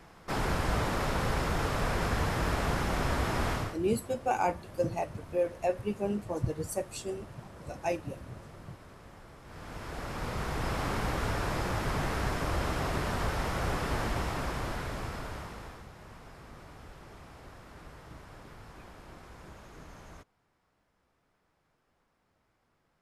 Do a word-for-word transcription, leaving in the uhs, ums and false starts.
The newspaper article had prepared everyone for the reception of the idea.